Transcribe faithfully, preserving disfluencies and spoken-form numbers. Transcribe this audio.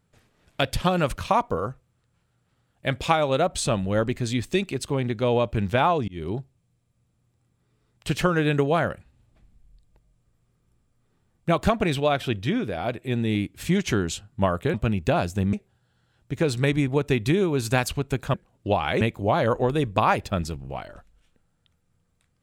a ton of copper and pile it up somewhere because you think it's going to go up in value to turn it into wiring. Now, companies will actually do that in the futures market. The company does. They may, because maybe what they do is that's what the company, why make wire, or they buy tons of wire.